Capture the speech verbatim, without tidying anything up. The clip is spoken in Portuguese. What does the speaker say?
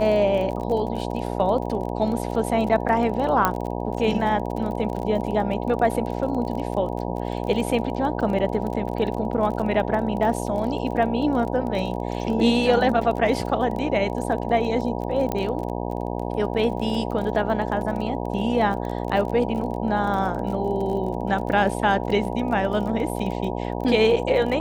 é, rolos de foto como se fosse ainda para revelar. Porque na, no tempo de antigamente, meu pai sempre foi muito de foto. Ele sempre tinha uma câmera. Teve um tempo que ele comprou uma câmera pra mim da Sony e pra minha irmã também. E eu levava pra escola direto, só que daí a gente perdeu. Eu perdi quando eu tava na casa da minha tia. Aí eu perdi no, na, no, na praça treze de maio, lá no Recife. Porque eu nem